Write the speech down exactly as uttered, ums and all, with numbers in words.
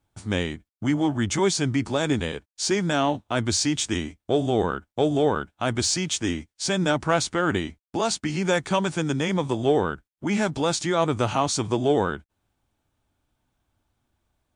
made. We will rejoice and be glad in it. Save now, I beseech thee, O Lord, O Lord, I beseech thee, send now prosperity. Blessed be he that cometh in the name of the Lord. We have blessed you out of the house of the Lord.